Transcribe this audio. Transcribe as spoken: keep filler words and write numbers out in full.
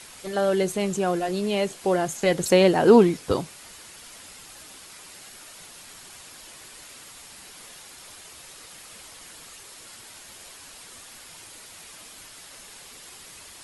en la adolescencia o la niñez por hacerse el adulto.